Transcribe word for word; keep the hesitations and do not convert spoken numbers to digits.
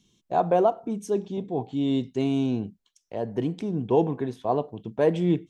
É a Bela Pizza aqui, pô, que tem é drink em dobro que eles falam, pô. Tu pede